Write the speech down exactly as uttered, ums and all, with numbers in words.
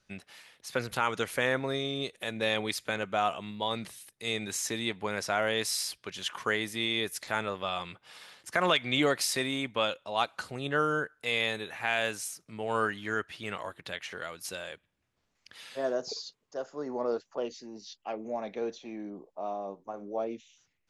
and spend some time with her family. And then we spent about a month in the city of Buenos Aires, which is crazy. It's kind of um, it's kind of like New York City, but a lot cleaner, and it has more European architecture, I would say. Yeah, that's definitely one of those places I want to go to. Uh, my wife